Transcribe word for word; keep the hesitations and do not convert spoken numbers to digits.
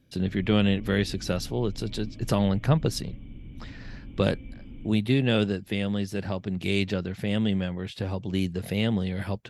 And if you're doing it very successful, it's such a, it's all encompassing. But we do know that families that help engage other family members to help lead the family or help